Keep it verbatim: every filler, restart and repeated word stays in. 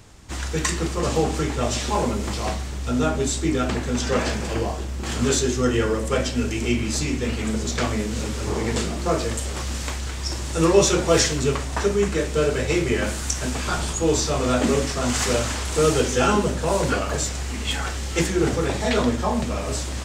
But you could put a whole precast column in the top, and that would speed up the construction a lot. And this is really a reflection of the A B C thinking that was coming in at the beginning of the project. And there are also questions of, could we get better behavior and perhaps pull some of that load transfer further down the column bars? If you were to put a head on the column bars,